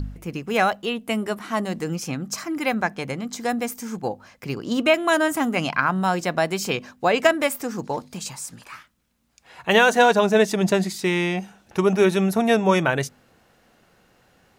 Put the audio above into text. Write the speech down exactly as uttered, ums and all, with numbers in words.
드리고요. 일 등급 한우 등심 천 그램 받게 되는 주간베스트 후보 그리고 이백만 원 상당의 안마의자 받으실 월간베스트 후보 되셨습니다. 안녕하세요. 정선혜 씨, 문천식 씨. 두 분도 요즘 송년 모임 많으시...